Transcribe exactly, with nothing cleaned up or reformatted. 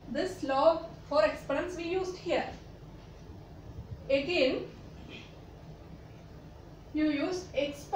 this law for exponents we used here. Again, you use exponent.